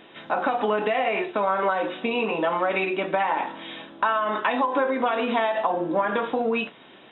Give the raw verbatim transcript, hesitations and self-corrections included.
a couple of days, so I'm like fiending. I'm ready to get back. Um, I hope everybody had a wonderful week.